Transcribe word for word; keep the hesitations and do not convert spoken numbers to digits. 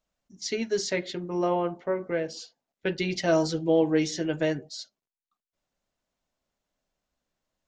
See the section below on progress for details of more recent events.